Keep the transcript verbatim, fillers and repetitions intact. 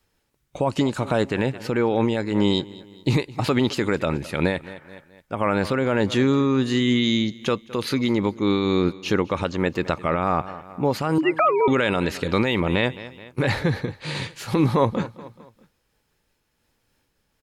小脇に抱えてね、それをお土産に遊びに来てくれたんですよね。だからね、それがね、じゅうじちょっと過ぎに僕収録始めてたから、もうさんじかんぐらいなんですけどね、今ね。その、